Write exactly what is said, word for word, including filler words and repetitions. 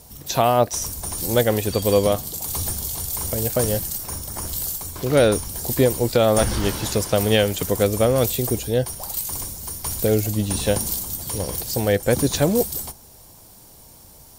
Czad. Mega mi się to podoba. Fajnie, fajnie. W ogóle kupiłem Ultra Lucky jakiś czas temu. Nie wiem, czy pokazywałem na odcinku, czy nie. To już widzicie. No, to są moje pety. Czemu?